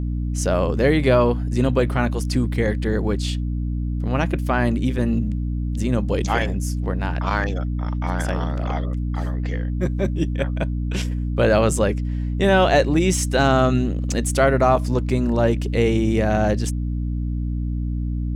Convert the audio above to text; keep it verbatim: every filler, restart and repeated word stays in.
So there you go, Xenoblade Chronicles two character, which from what I could find, even Xenoblade fans I, were not I, I, excited I, about. I, don't, I don't care. Yeah. But I was like, you know, at least um, it started off looking like a uh, just